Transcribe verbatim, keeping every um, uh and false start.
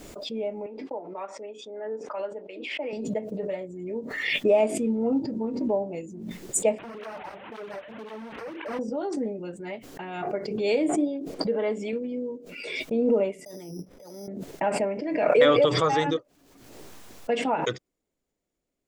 Que é muito bom. Nossa, o ensino nas escolas é bem diferente daqui do Brasil. E é, assim, muito, muito bom mesmo. Isso que é as duas línguas, né? A português e do Brasil e o inglês também. Então, nossa, é muito legal. Eu, eu tô eu fazendo... Pode falar. Eu